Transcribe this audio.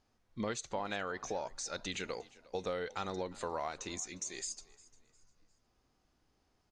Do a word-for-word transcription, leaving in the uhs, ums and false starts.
Most binary clocks are digital, although analog varieties exist.